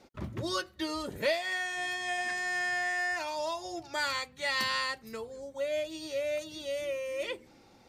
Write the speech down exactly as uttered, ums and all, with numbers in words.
What the hell? Oh my God, no way.